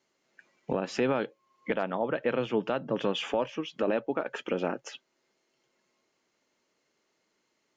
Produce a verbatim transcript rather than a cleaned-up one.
La seva gran obra és resultat dels esforços de l'època expressats.